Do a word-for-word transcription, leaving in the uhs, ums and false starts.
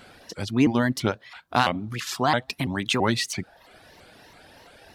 as we learn to um, reflect and rejoice together.